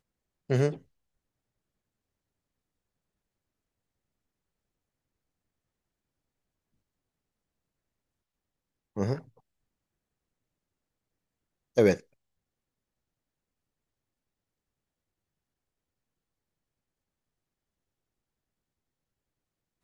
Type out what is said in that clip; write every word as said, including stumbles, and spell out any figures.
Hı hı. Hı hı. Evet.